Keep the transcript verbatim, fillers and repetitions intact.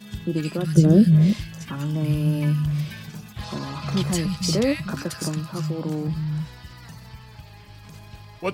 일이기도 하지만 네. 막내의 어, 행사 일지를 갑작스러운 사고로